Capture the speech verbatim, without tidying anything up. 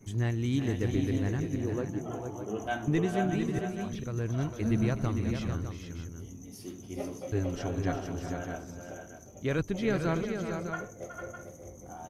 Öznelliğiyle de belirlenen bir yola kendinizin değil de başkalarının edebiyat anlayışını sığınmış olacaksınız. Yaratıcı yazarlık